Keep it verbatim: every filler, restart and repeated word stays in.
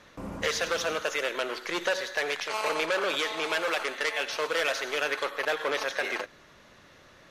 Esas dos anotaciones manuscritas están hechas por mi mano y es mi mano la que entrega el sobre a la señora de Cospedal con esas cantidades.